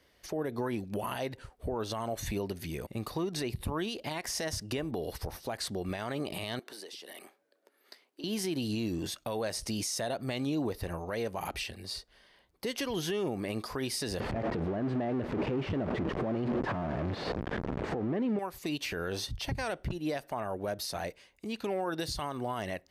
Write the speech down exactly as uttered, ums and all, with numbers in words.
four degree wide horizontal field of view. Includes a three axis gimbal for flexible mounting and positioning. Easy to use O S D setup menu with an array of options. Digital zoom increases effective lens magnification up to twenty times. For many more features, check out a P D F on our website, and you can order this online at